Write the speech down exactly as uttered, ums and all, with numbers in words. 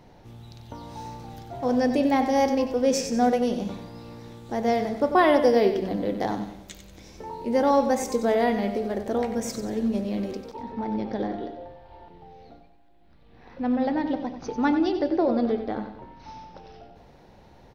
ഒന്നും തിന്നാത്ത കാരണം ഇപ്പോൾ വിശന്ന് തുടങ്ങി. അപ്പം അതാണ്. ഇപ്പോൾ പഴമൊക്കെ കഴിക്കുന്നുണ്ട് കേട്ടോ. ഇത് റോബസ്റ്റ് പഴമാണ് കേട്ടോ. ഇവിടുത്തെ റോബസ്റ്റ് പഴം ഇങ്ങനെയാണ് ഇരിക്കുക, മഞ്ഞ കളറിൽ. നമ്മളുടെ നാട്ടിൽ പച്ച മഞ്ഞ ഉണ്ടെന്ന് തോന്നുന്നുണ്ട് കേട്ടോ.